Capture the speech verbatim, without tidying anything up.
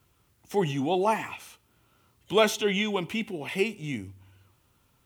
for you will laugh. Blessed are you when people hate you